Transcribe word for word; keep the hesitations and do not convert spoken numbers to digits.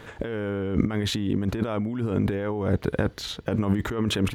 Øh, man kan sige, men det der er muligheden, det er jo, at, at, at når vi kører med Champions